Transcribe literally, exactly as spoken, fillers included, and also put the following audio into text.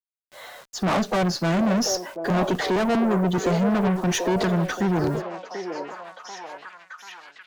Zum Ausbau des Weines gehört die Klärung über die Verhinderung von späteren Trübungen.